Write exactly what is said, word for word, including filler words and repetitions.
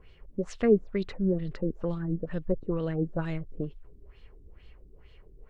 His face returned to its lines of habitual anxiety.